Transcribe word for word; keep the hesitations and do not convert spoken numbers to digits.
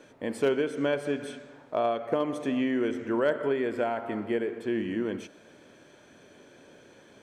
And so this message uh, comes to you as directly as I can get it to you. And